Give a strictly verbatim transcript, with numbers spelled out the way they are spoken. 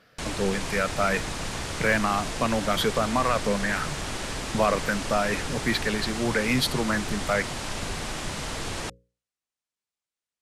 tuintia tai treenaa Panun kanssa jotain maratonia varten tai opiskelisi uuden instrumentin tai